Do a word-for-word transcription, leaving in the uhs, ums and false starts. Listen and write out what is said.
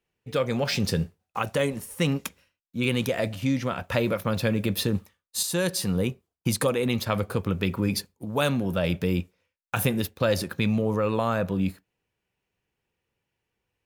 dog in Washington. I don't think you're going to get a huge amount of payback from Antonio Gibson. Certainly, he's got it in him to have a couple of big weeks. When will they be? I think there's players that could be more reliable. You